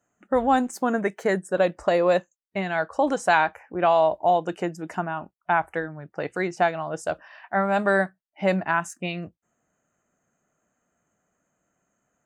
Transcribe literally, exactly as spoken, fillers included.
For once, one of the kids that I'd play with in our cul-de-sac, we'd all, all the kids would come out after and we'd play freeze tag and all this stuff. I remember him asking